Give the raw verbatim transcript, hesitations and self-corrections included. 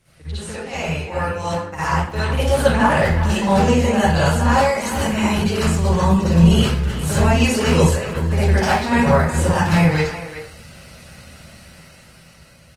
Which is okay, or well, bad, but it doesn't matter. The only thing that does matter is that my ideas belong to me. So I use LegalZoom. They protect my work so that my